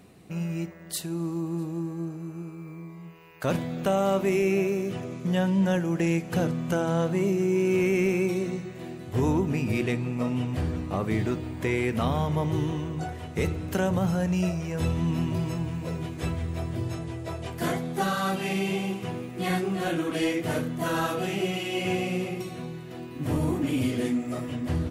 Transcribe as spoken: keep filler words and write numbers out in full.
കർത്താവേ, ഞങ്ങളുടെ കർത്താവേ, ഭൂമിയിലെങ്ങും അവിടുത്തെ നാമം എത്ര മഹനീയം. കർത്താവേ, ഞങ്ങളുടെ കർത്താവേ, ഭൂമിയിലെങ്ങും